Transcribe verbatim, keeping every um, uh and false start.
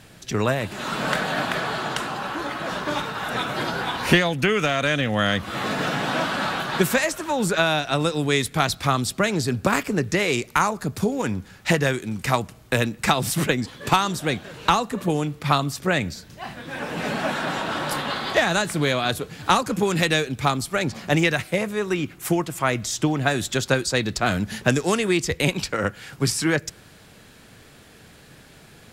It's your leg. He'll do that anyway. The festival's uh, a little ways past Palm Springs, and back in the day, Al Capone hid out in Cal, in Cal Springs, Palm Springs. Al Capone, Palm Springs. Yeah, that's the way I was. Al Capone hid out in Palm Springs, and he had a heavily fortified stone house just outside of town, and the only way to enter was through a